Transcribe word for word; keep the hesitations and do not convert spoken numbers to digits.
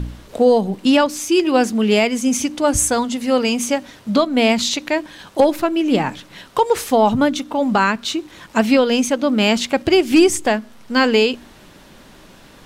socorro e auxílio às mulheres em situação de violência doméstica ou familiar, como forma de combate à violência doméstica prevista na Lei